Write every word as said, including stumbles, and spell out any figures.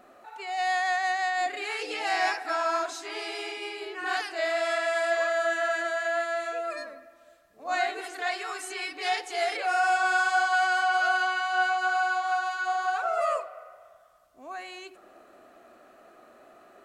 Переехавший на Тей, ой, выстрою себе терем, ой,